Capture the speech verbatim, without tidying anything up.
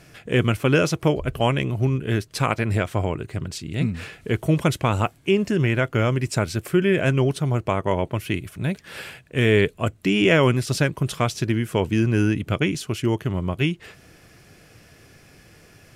Man forlader sig på, at dronningen, hun øh, tager den her forholdet, kan man sige. Ikke? Mm. Kronprinsparet har intet med det at gøre, men de tager det selvfølgelig ad notam og bakker op om chefen. Ikke? Øh, og det er jo en interessant kontrast til det, vi får at vide nede i Paris hos Joachim og Marie.